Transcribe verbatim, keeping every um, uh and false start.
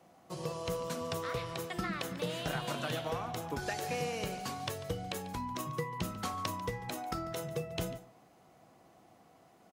Tenane. Ora percaya apa? Buktekke.